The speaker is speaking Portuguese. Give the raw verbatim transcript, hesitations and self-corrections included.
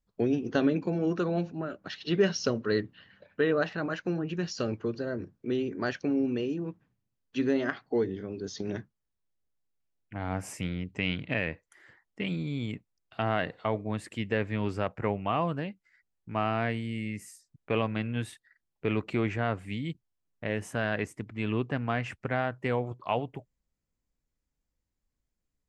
ruim, e também como luta como uma, acho que diversão pra ele. Pra ele eu acho que era mais como uma diversão, e pro outro era meio, mais como um meio de ganhar coisas, vamos dizer assim, né? Ah, sim, tem. É, tem ah, alguns que devem usar para o mal, né? Mas, pelo menos pelo que eu já vi, essa, esse tipo de luta é mais para ter au-